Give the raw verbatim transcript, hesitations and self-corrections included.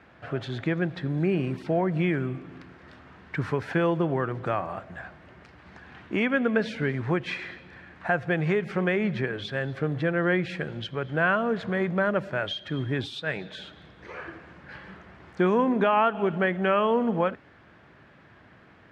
which is given to me for you to fulfill the word of God. Even the mystery which hath been hid from ages and from generations, but now is made manifest to his saints, to whom God would make known what